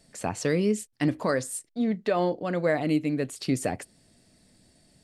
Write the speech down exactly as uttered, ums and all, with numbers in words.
accessories. And of course, you don't want to wear anything that's too sexy.